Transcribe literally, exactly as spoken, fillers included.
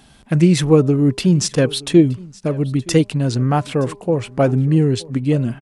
And these were the routine steps too, that would be taken as a matter of course by the merest beginner.